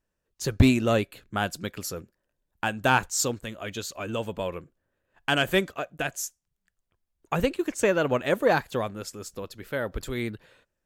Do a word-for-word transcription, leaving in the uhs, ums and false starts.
to be like Mads Mikkelsen. And that's something I just, I love about him. And I think that's, I think you could say that about every actor on this list, though, to be fair, between